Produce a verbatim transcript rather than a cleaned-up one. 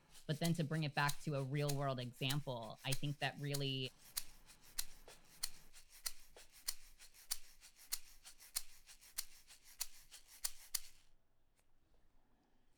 But then to bring it back to a real world example, I think that really